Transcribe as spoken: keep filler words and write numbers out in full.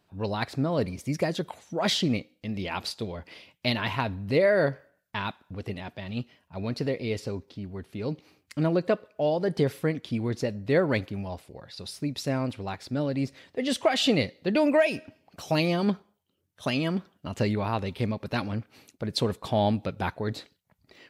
Relax Melodies. These guys are crushing it in the App Store. And I have their app within App Annie. I went to their A S O keyword field and I looked up all the different keywords that they're ranking well for. So sleep sounds, relaxed melodies, they're just crushing it. They're doing great. Clam, clam. I'll tell you how they came up with that one, but it's sort of calm, but backwards.